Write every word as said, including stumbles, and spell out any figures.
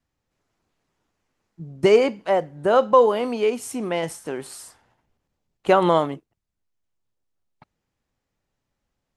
D, é Double M A C Masters, que é o nome.